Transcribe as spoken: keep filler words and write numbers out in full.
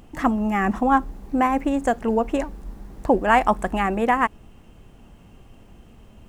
ทำงานเพราะว่าแม่พี่จะรู้ว่าพี่ถูกไล่ออกจากงานไม่ได้